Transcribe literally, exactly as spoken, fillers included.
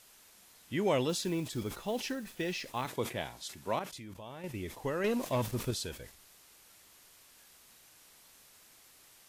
You are listening to the Cultured Fish Aquacast, brought to you by the Aquarium of the Pacific.